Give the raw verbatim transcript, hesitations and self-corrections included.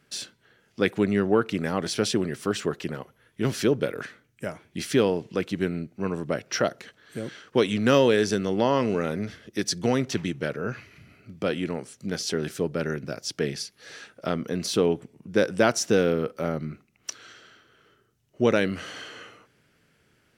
Like when you're working out, especially when you're first working out, you don't feel better. Yeah. You feel like you've been run over by a truck. Yep. What you know is in the long run, it's going to be better, but you don't necessarily feel better in that space. Um, and so that that's the, um, what I'm